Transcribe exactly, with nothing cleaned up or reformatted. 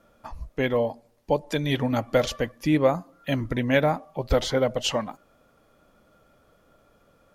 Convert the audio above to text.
però pot tenir una perspectiva en primera o tercera persona.